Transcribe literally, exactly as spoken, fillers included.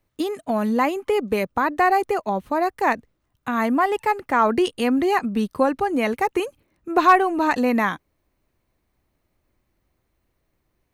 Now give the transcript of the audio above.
ᱤᱧ ᱚᱱᱞᱟᱭᱤᱱ ᱛᱮ ᱵᱮᱯᱟᱨ ᱫᱟᱨᱟᱭᱛᱮ ᱚᱯᱷᱟᱨ ᱟᱠᱟᱫ ᱟᱭᱢᱟ ᱞᱮᱠᱟᱱ ᱠᱟᱹᱣᱰᱤ ᱮᱢ ᱨᱮᱭᱟᱜ ᱵᱤᱠᱚᱞᱯᱚ ᱧᱮᱞ ᱠᱟᱛᱮᱧ ᱵᱷᱟᱹᱲᱩᱢᱵᱷᱟᱜ ᱞᱮᱱᱟ ᱾